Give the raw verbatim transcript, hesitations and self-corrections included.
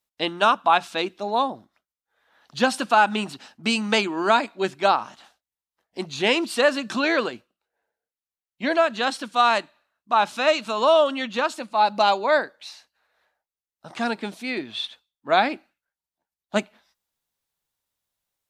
and not by faith alone. Justified means being made right with God. And James says it clearly. You're not justified by faith alone, you're justified by works. I'm kind of confused, right? Like,